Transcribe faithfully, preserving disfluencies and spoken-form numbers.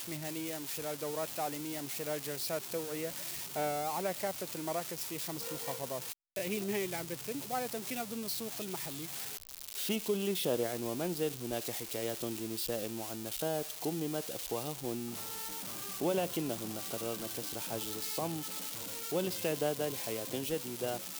مهنية، من خلال دورات تعليمية، من خلال جلسات توعية على كافة المراكز في خمس محافظات. هي المهنة اللي عم بتتم وبعد تمكينها ضمن السوق المحلي. في كل شارع ومنزل هناك حكايات لنساء معنفات كممت أفواههن، ولكنهن قررن كسر حاجز الصمت والاستعداد لحياة جديدة.